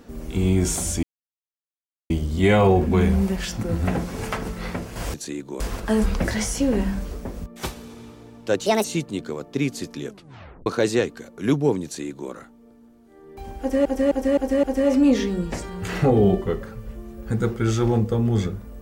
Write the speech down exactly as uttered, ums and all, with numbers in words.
И съел бы. Да что ты. Егор. А красивая. Татьяна Ситникова, тридцать лет. Хозяйка, любовница Егора. А ты, а ты, а ты, а ты, а ты возьми и женись. О, как. Это при живом тому же.